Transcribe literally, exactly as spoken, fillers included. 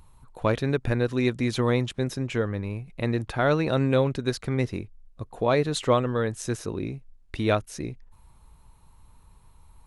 Quite independently of these arrangements in Germany, and entirely unknown to this committee, a quiet astronomer in Sicily, Piazzi,